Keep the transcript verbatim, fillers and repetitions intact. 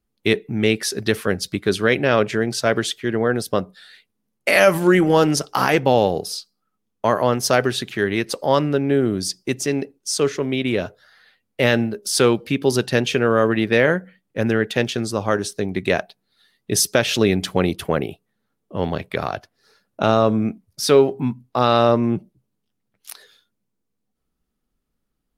it makes a difference, because right now during Cybersecurity Awareness Month, everyone's eyeballs are on cybersecurity. It's on the news. It's in social media. And so people's attention are already there, and their attention's the hardest thing to get, especially in twenty twenty. Oh my God. Um, so, um,